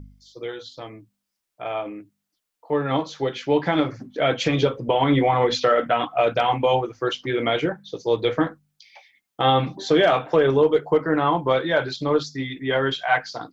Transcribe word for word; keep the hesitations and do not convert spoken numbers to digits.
So there's some um, quarter notes, which will kind of uh, change up the bowing. You want to always start a down, a down bow with the first beat of the measure, so it's a little different. Um, so yeah, I'll play a little bit quicker now, but yeah, just notice the, the Irish accent.